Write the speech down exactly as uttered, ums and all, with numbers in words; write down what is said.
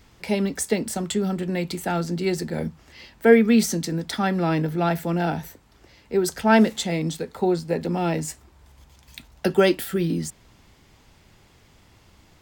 became extinct some two hundred eighty thousand years ago, very recent in the timeline of life on Earth. It was climate change that caused their demise, a great freeze.